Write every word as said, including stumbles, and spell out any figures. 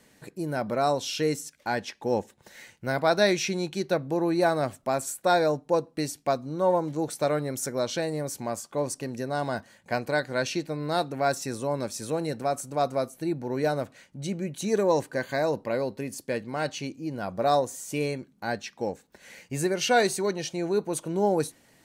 и набрал шесть очков. Нападающий Никита Буруянов поставил подпись под новым двухсторонним соглашением с московским «Динамо». Контракт рассчитан на два сезона. В сезоне двадцать два двадцать три Буруянов дебютировал в ка ха эл, провел тридцать пять матчей и набрал семь очков. И завершаю сегодняшний выпуск новость.